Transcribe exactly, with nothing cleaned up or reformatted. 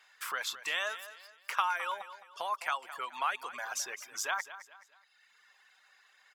Fresh Dev, Kyle, Paul Calicote, Michael Masick, Zach